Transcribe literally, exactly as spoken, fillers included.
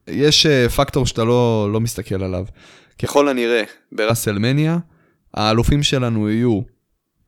יש פקטור שאתה לא, לא מסתכל עליו. ככל הנראה, ברסלמניה, האלופים שלנו יהיו